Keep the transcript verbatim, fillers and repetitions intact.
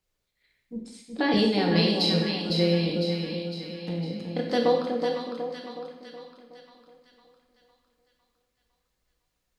Pra ir, né, a mente, poder. É, é até bom, até bom, até bom.